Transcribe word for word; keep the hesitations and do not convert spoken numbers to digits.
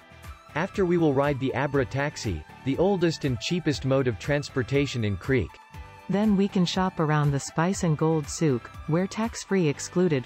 After we will ride the Abra taxi, the oldest and cheapest mode of transportation in Crete. Then we can shop around the Spice and Gold Souk, where tax-free excluded,